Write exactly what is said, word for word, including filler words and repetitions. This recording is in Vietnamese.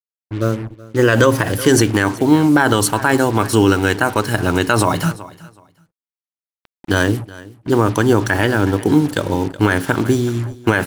Vâng, nên là đâu phải phiên dịch nào cũng ba đầu sáu tay đâu, mặc dù là người ta có thể là người ta giỏi thật. Đấy, nhưng mà có nhiều cái là nó cũng kiểu ngoài phạm vi, ngoài